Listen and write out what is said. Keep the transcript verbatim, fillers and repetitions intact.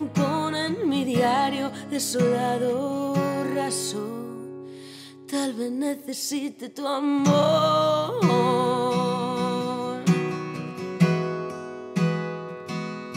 Pone en mi diario desolado raso. Tal vez necesite tu amor.